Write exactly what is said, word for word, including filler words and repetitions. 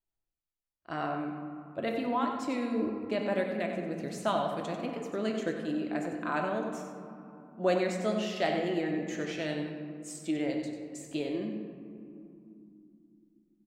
Um, but if you want to get better connected with yourself, which I think is really tricky as an adult, when you're still shedding your nutrition student skin,